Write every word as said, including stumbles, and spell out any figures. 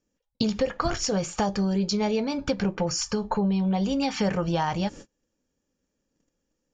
Il percorso è stato originariamente proposto come una linea ferroviaria